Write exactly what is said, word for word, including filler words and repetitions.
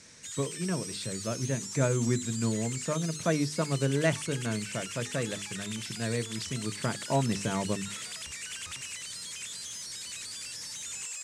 But you know what this show's like, we don't go with the norm, so I'm going to play you some of the lesser known tracks. I say lesser known, you should know every single track on this album.